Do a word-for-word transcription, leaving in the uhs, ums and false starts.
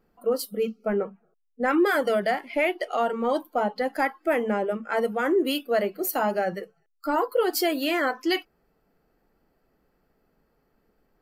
Cockroach breath பண்ணும். நம்ம அதோட ஹெட் ஆர் மவுத் பார்ட்டை கட் பண்ணாலும் அது ஒன் வீக் வரைக்கும் சாகாது. காக்ரோச்சை ஏன் அத்லெட்